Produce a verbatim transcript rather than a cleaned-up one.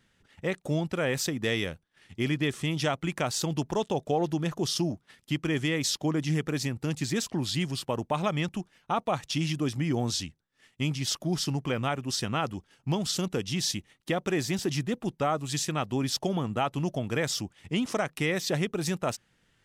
é contra essa ideia. Ele defende a aplicação do protocolo do Mercosul, que prevê a escolha de representantes exclusivos para o parlamento a partir de dois mil e onze. Em discurso no plenário do Senado, Mão Santa disse que a presença de deputados e senadores com mandato no Congresso enfraquece a representação